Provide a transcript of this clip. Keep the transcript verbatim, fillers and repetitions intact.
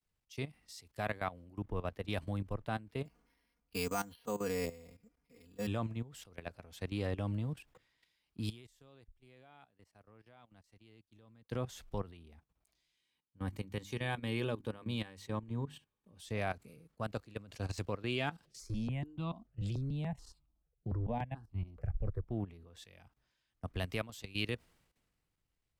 noche se carga un grupo de baterías muy importante que van sobre el, el ómnibus, sobre la carrocería del ómnibus, y eso despliega, desarrolla una serie de kilómetros por día. Nuestra intención era medir la autonomía de ese ómnibus, o sea, que cuántos kilómetros hace por día, siguiendo líneas urbanas de transporte público. O sea, nos planteamos seguir